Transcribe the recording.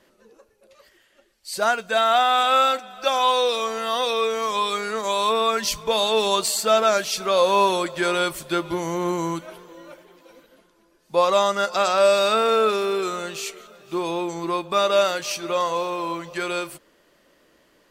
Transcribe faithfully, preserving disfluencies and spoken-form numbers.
سردرد داشت با سرش را گرفته بود، باران اشک دور و برش را گرفت.